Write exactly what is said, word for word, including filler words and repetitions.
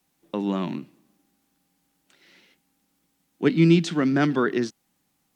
alone. What you need to remember is